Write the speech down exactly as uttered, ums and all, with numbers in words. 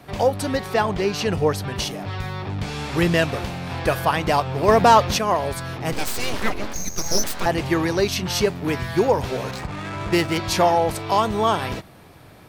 Ultimate Foundation horsemanship. Remember, to find out more about Charles and to see how you can get the most out of your relationship with your horse, visit Charles online